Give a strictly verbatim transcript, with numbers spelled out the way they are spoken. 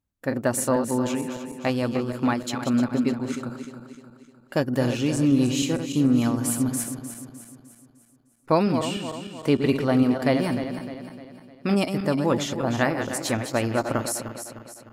Когда Сол был жив, а я был их мальчиком на побегушках. Когда жизнь еще имела смысл. Помнишь, ты преклонил колено? Мне это больше понравилось, чем твои вопросы.